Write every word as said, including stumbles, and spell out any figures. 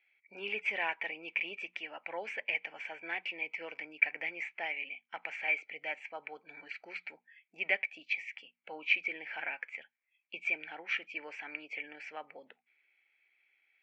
Ни литераторы, ни критики вопросы этого сознательно и твердо никогда не ставили, опасаясь придать свободному искусству дидактический, поучительный характер и тем нарушить его сомнительную свободу.